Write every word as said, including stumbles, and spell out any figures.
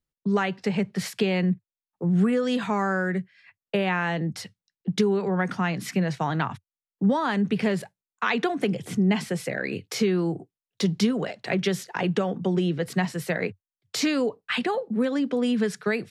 like to hit the skin really hard and do it where my client's skin is falling off. One, because I don't think it's necessary to, to do it. I just, I don't believe it's necessary. Two, I don't really believe it's great